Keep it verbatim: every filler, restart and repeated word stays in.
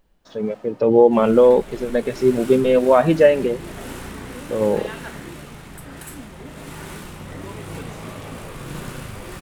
Stream में फिर तो वो मान लो किसी न किसी मूवी में वो आ ही जाएंगे। तो